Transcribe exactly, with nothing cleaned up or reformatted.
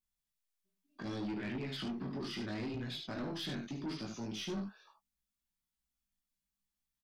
Cada llibreria sol proporcionar eines per a un cert tipus de funció